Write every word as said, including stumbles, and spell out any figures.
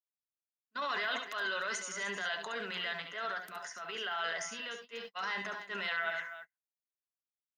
Noor jalgpallur ostis endale kolm miljonit eurot maksva villa alles hiljuti, vahendab The Mirror.